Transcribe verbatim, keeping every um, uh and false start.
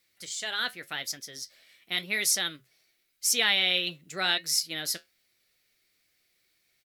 to shut off your five senses. And here's some C I A drugs, you know, some